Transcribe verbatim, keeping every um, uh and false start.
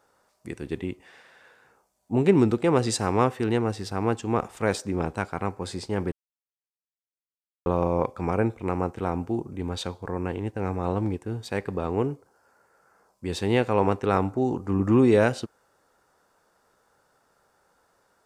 gitu. Jadi mungkin bentuknya masih sama, feel-nya masih sama, cuma fresh di mata karena posisinya beda. Kalau kemarin pernah mati lampu di masa corona ini tengah malam gitu, saya kebangun. Biasanya kalau mati lampu dulu-dulu ya,